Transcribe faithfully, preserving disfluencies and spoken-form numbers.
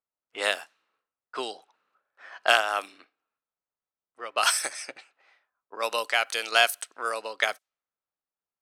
Yeah. Cool. Um, robot. Robo Captain left. Robo Captain.